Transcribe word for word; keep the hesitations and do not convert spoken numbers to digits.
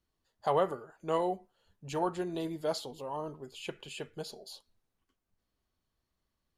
However, no Georgian Navy vessels are armed with ship-to-ship missiles.